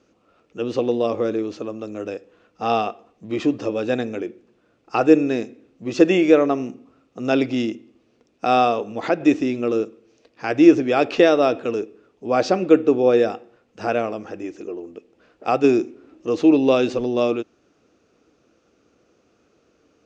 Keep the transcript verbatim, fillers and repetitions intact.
നബി സല്ലല്ലാഹു അലൈഹി വസല്ലം തങ്ങളുടെ ആ വിശുദ്ധ വചനങ്ങളിൽ അതിന് വിശദീകരണം നൽകി മുഹദ്ദിസീങ്ങൾ, ഹദീസ് വ്യാഖ്യാതാക്കൾ വശം കെട്ടുപോയ ധാരാളം ഹദീസുകളുണ്ട്. അത് റസൂലുള്ളാഹി സ്വല്ലല്ലാഹു അലൈഹി